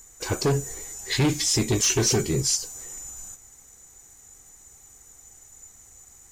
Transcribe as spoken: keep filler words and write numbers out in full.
hatte, rief sie den Schlüsseldienst.